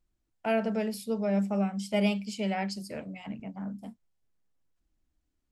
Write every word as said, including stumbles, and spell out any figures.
Arada böyle sulu boya falan işte renkli şeyler çiziyorum yani genelde.